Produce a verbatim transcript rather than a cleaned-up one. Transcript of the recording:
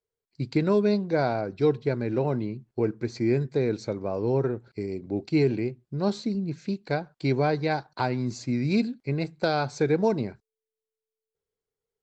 Y que no venga Giorgia Meloni o el presidente de El Salvador, eh, Bukele, no significa que vaya a incidir en esta ceremonia.